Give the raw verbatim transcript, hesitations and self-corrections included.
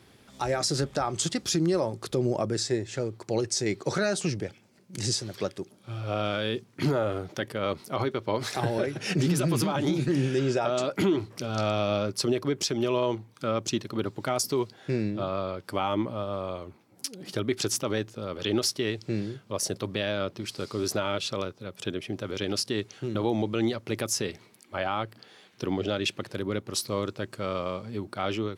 A já se zeptám, co tě přimělo k tomu, aby si šel k policii, k ochranné službě, jestli se nepletu? Uh, uh, tak uh, ahoj Pepo. Ahoj. Díky za pozvání. Není záč. Uh, uh, co mě jakoby přimělo uh, přijít jakoby do podcastu hmm. uh, k vám, uh, chtěl bych představit uh, veřejnosti, hmm. vlastně tobě, ty už to jako znáš, ale teda především té veřejnosti, hmm. novou mobilní aplikaci Maják, kterou možná, když pak tady bude prostor, tak uh, ji ukážu, jak